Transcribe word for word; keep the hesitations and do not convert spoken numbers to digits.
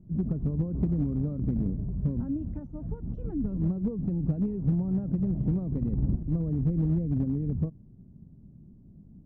تو کسابات کردیم مرزار کردیم. امی کسافات کی من داشت؟ ما گفتیم کاری ما نکردیم شما کردید. ما وظیفه ملی جمهوری